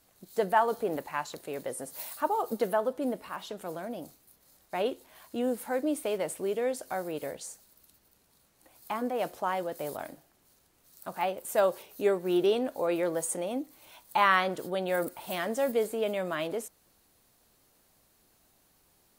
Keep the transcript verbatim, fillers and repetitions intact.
developing the passion for your business. How about developing the passion for learning, right? You've heard me say this, leaders are readers, and they apply what they learn, okay? So you're reading or you're listening, and when your hands are busy and your mind is